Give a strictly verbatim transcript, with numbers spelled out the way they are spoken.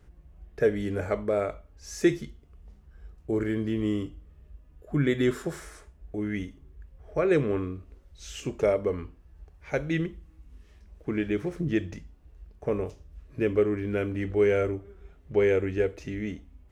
tawi na haɓɓa seki o rendini kulle ɗe fof o wi hole mon sukaɓam haɓɓimi kulle ɗe fof jeddi kono nde mbarodi namdi boyaru boyaru jabti wi